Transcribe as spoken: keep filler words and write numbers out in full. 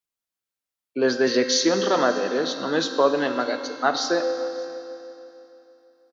Les dejeccions ramaderes només poden emmagatzemar-se